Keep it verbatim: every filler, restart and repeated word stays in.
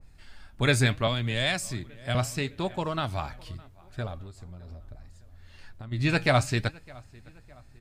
Por exemplo, a O M S, ela aceitou Coronavac, sei lá, duas semanas atrás. Na medida que ela aceita